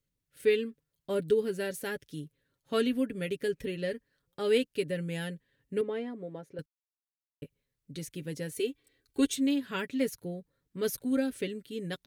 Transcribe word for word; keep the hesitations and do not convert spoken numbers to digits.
film और दो हज़ार सात की हॉलीवुड मेडिकल थ्रिलर अवेक के दरमियान नुमायां मुमासलत है, जिसकी वजह से कुछ ने हार्टलेस को मज़कूरा फिल्म की नक़्ल